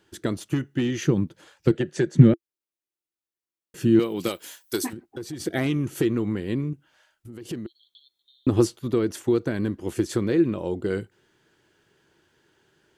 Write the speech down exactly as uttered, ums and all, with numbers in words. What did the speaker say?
Das ist ganz typisch und da gibt es jetzt nur für, oder das, das ist ein Phänomen. Welche Möglichkeiten hast du da jetzt vor deinem professionellen Auge?